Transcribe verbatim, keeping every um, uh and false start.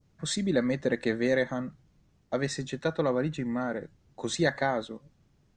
Possibile ammettere che Vehrehan avesse gettato la valigia in mare, così a caso?